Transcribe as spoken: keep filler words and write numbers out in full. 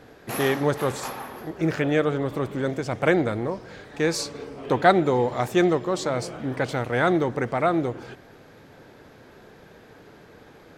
Que nuestros ingenieros y nuestros estudiantes aprendan, ¿no? Que es tocando, haciendo cosas, cacharreando, preparando.